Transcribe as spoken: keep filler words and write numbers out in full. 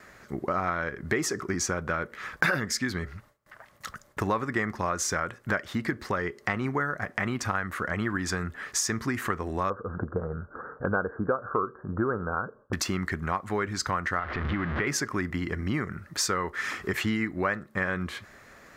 uh, basically said that, excuse me, the love of the game clause said that he could play anywhere at any time for any reason, simply for the love of the game. And that if he got hurt doing that, the team could not void his contract and he would basically be immune. So if he went and